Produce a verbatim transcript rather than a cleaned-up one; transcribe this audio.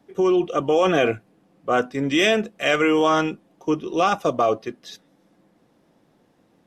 pulled a boner, but in the end everyone could laugh about it.